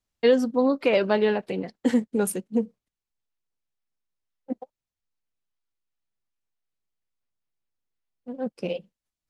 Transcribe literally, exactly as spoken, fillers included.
pero supongo que valió la pena. No sé. Ok.